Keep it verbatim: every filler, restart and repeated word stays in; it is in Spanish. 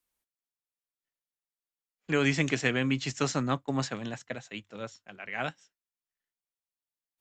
Luego dicen que se ven bien chistosos, ¿no? Cómo se ven las caras ahí todas alargadas.